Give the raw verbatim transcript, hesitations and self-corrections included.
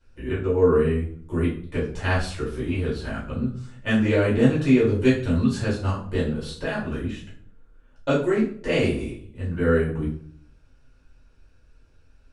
or a great catastrophe has happened and the identity of the victims has not been established, a great day invariably